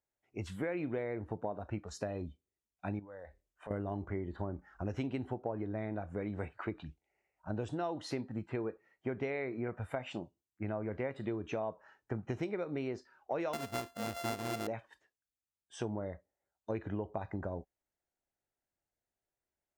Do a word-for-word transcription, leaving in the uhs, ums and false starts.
It's very rare in football that people stay anywhere for a long period of time. And I think in football you learn that very, very quickly. And there's no sympathy to it. You're there, you're a professional. You know, you're there to do a job. The, the thing about me is, I always think if I left somewhere, I could look back and go,